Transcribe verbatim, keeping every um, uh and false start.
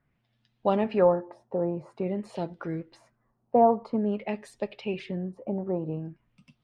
One of York's three student subgroups failed to meet expectations in reading.